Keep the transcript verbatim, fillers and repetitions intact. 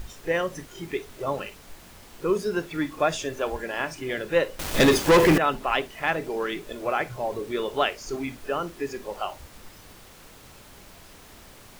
fail to keep it going? Those are the three questions that we're going to ask you here in a bit. And it's broken down by category in what I call the Wheel of Life. So we've done physical health.